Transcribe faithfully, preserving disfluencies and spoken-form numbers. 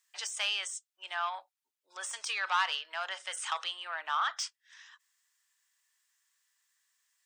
just say is, you know, listen to your body. Note if it's helping you or not.